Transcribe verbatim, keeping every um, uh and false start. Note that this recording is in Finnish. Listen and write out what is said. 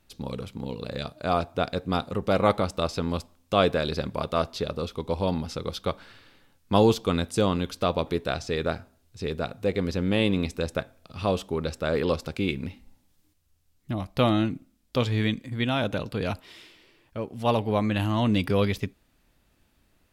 muodossa mulle. Ja, ja että, että mä rupean rakastaa semmoista taiteellisempaa touchia tuossa koko hommassa, koska mä uskon, että se on yksi tapa pitää siitä, siitä tekemisen meiningistä ja sitä hauskuudesta ja ilosta kiinni. Joo, tuo on tosi hyvin, hyvin ajateltu, ja valokuvaaminenhan on niin oikeasti